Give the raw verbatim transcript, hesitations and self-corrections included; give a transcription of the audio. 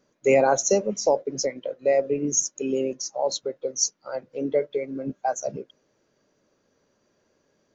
There are several shopping centers, libraries, clinics, hospitals, and entertainment facilities.